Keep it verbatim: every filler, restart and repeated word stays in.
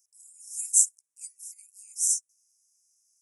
Oh, yes, of infinite use.